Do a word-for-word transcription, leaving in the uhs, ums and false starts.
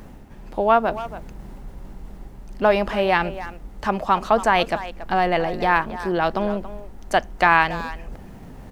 เพราะว่าแบบเรายังพยายามทำความเข้าใจกับอะไรหลายๆอย่างคือเราต้องจัดการ